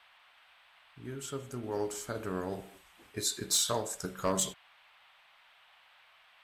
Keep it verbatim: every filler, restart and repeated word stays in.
Use of the word "federal" is itself the cause.